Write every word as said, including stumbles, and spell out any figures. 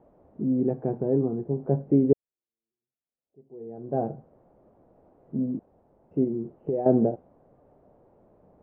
Y la casa del man es un castillo que puede andar. Y sí, que anda.